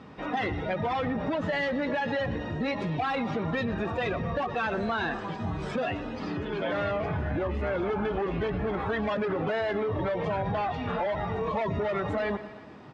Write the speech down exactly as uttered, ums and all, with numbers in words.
Hey, and for all you pussy ass niggas out there, bitch, buy you some business to stay the fuck out of mine. Cut. You know what I'm saying? Little nigga with a big pen, free my nigga bag, look, you know what I'm talking about? Fuck for entertainment.